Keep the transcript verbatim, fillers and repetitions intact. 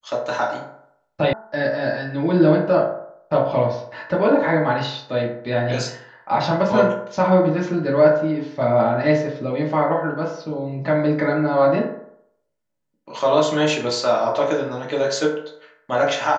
خدت حقي. طيب آه آه نقول لو انت، طب خلاص، طب اقول لك حاجه معلش، طيب يعني اسم. عشان قول. مثلا صاحبي بيتصل دلوقتي، فانا اسف لو ينفع اروح له بس ونكمل كلامنا بعدين. خلاص ماشي، بس اعتقد ان انا كده كسبت. مالكش حق